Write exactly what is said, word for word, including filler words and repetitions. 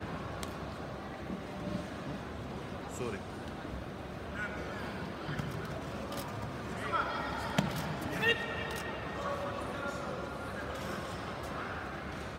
سوري